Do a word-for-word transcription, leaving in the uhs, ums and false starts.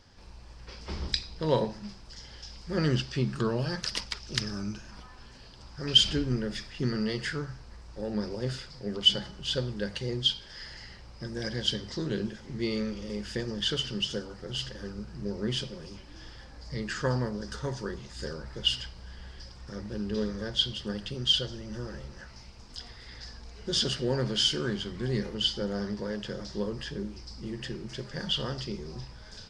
Hello, my name is Pete Gerlach, and I'm a student of human nature all my life, over seven decades, and that has included being a family systems therapist and, more recently, a trauma recovery therapist. I've been doing that since nineteen seventy-nine. This is one of a series of videos that I'm glad to upload to YouTube to pass on to you